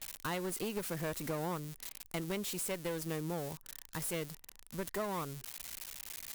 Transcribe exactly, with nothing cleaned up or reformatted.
I was eager for her to go on, and when she said there was no more, I said, "But go on."